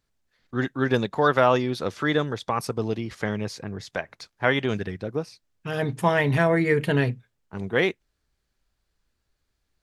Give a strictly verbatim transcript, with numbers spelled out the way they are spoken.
rooted in the core values of freedom, responsibility, fairness, and respect. How are you doing today, Douglas? I'm fine. How are you tonight? I'm great.